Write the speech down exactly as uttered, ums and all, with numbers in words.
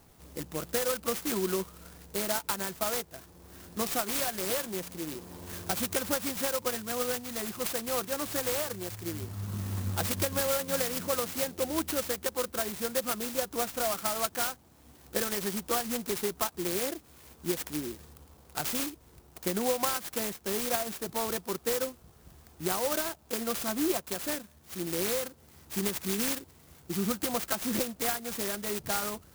El portero del prostíbulo era analfabeta, no sabía leer ni escribir. Así que él fue sincero con el nuevo dueño y le dijo, señor, yo no sé leer ni escribir. Así que el nuevo dueño le dijo, lo siento mucho, sé que por tradición de familia tú has trabajado acá, pero necesito a alguien que sepa leer y escribir. Así que no hubo más que despedir a este pobre portero, y ahora él no sabía qué hacer, sin leer, sin escribir, y sus últimos casi veinte años se habían dedicado